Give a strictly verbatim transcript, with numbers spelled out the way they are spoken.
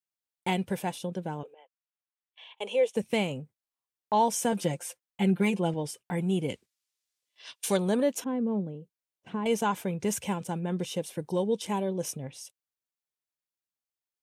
and professional development. And here's the thing, all subjects and grade levels are needed. For limited time only, T I E is offering discounts on memberships for Global Chatter listeners.